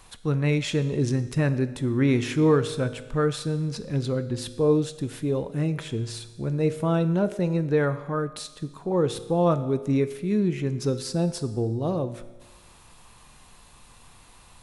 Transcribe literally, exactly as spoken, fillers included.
Explanation is intended to reassure such persons as are disposed to feel anxious when they find nothing in their hearts to correspond with the effusions of sensible love.